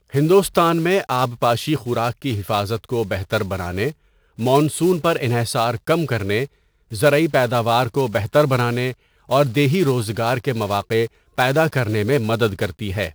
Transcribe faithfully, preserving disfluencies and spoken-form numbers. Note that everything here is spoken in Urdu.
ہندوستان میں آبپاشی خوراک کی حفاظت کو بہتر بنانے، مون سون پر انحصار کم کرنے، زرعی پیداوار کو بہتر بنانے اور دیہی روزگار کے مواقع پیدا کرنے میں مدد کرتی ہے۔